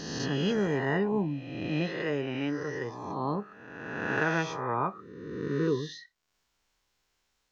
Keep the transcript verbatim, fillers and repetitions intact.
Sonido del álbum mezcla elementos de folk, garage rock, blues